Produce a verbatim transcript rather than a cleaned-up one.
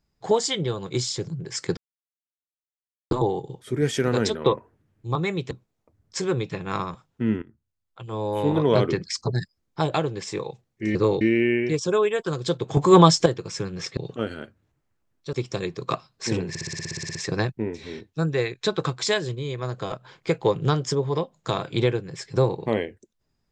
香辛料の一種なんですけど、それは知らないな。ちょっと豆みたいな、粒みたいな、うん。あのー、なんていうんですかね。はい、あるんですよ。けど、えー、で、それを入れるとなんかちょっとコクが増したりとかするんですけど、はいはい。ちょっとできたりとかするんですよね。うんうんうん、なんで、ちょっと隠し味に、まあなんか結構何粒ほどか入れるんですけど、はい、